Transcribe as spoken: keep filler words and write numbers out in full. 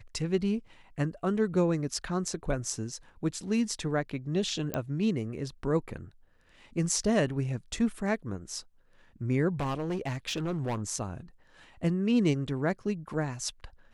activity and undergoing its consequences, which leads to recognition of meaning, is broken. Instead, we have two fragments, mere bodily action on one side, and meaning directly grasped